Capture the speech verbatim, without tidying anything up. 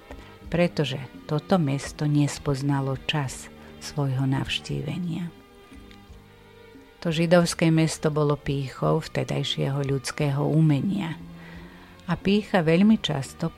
pretože toto mesto nespoznalo čas svojho navštívenia. To židovské mesto bolo pýchou vtedajšieho ľudského umenia. A pýcha veľmi často